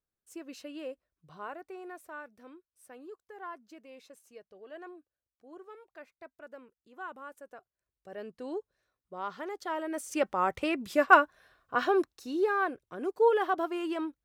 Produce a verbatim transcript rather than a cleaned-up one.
अस्य विषये भारतेन सार्धं संयुक्तराज्यदेशस्य तोलनं पूर्वं कष्टप्रदम् इव अभासत, परन्तु वाहनचालनस्य पाठेभ्यः अहं कियान् अनुकूलः भवेयम्!